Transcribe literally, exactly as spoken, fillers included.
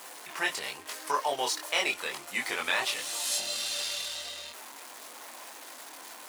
Printing for almost anything you can imagine.